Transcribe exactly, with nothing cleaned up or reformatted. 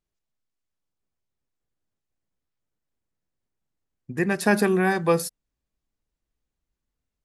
दिन अच्छा चल रहा है बस।